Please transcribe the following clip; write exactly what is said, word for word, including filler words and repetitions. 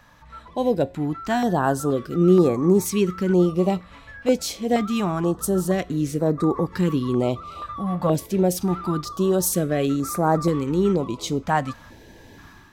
Ovoga puta razlog nije ni svirkana igra, već radionica za izradu okarine. U gostima smo kod Tiosava i Slađane Ninović u Tadiću.